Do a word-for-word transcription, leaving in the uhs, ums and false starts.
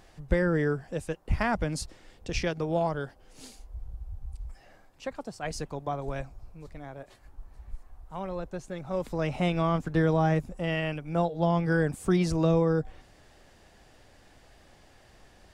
barrier if it happens to shed the water. Check out this icicle, by the way. I'm looking at it. I want to let this thing hopefully hang on for dear life and melt longer and freeze lower.